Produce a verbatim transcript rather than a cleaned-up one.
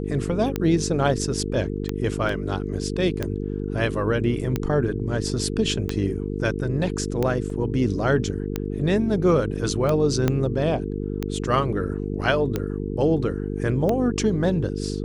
and for that reason I suspect, if I am not mistaken, I have already imparted my suspicion to you that the next life will be larger, and in the good as well as in the bad, stronger, wilder, bolder, and more tremendous.